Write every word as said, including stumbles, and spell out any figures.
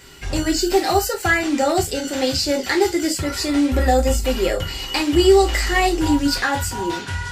in which you can also find those information under the description below this video, and we will kindly reach out to you.